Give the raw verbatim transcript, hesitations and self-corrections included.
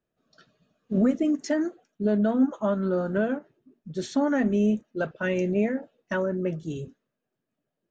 Withington le nomme en l'honneur de son ami le pionnier Allen McGee.